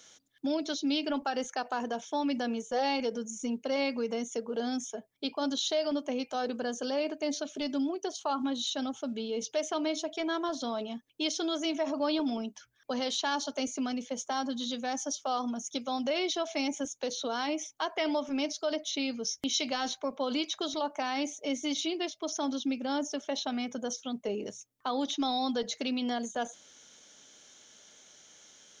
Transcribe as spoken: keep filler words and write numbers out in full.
Muitos migram para escapar da fome e da miséria, do desemprego e da insegurança, e quando chegam no território brasileiro têm sofrido muitas formas de xenofobia, especialmente aqui na Amazônia. Isso nos envergonha muito. O rechaço tem se manifestado de diversas formas, que vão desde ofensas pessoais até movimentos coletivos, instigados por políticos locais, exigindo a expulsão dos migrantes e o fechamento das fronteiras. A última onda de criminalização